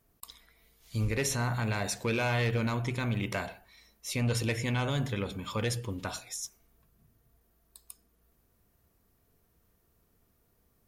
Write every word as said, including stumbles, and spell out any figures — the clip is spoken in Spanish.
Ingresa a la Escuela Aeronáutica Militar, siendo seleccionado entre los mejores puntajes.